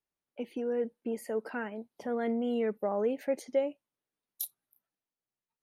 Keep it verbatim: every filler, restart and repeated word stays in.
If you would be so kind to lend me your brolly for today?